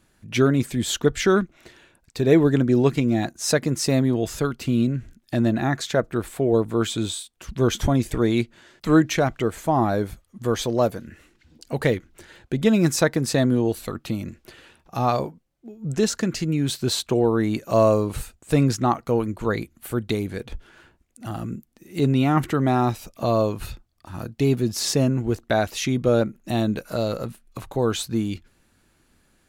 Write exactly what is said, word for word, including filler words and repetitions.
journey through Scripture. Today we're going to be looking at Second Samuel thirteen and then Acts chapter four, verses verse twenty-three through chapter five, verse eleven. Okay, beginning in Second Samuel thirteen. Uh, this continues the story of things not going great for David. Um, in the aftermath of uh, David's sin with Bathsheba and, uh, of, of course, the